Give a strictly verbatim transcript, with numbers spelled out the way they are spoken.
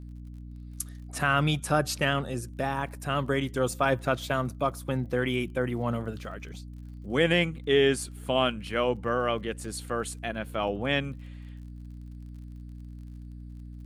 Tommy touchdown is back. Tom Brady throws five touchdowns. Bucs win thirty-eight thirty-one over the Chargers. Winning is fun. Joe Burrow gets his first N F L win.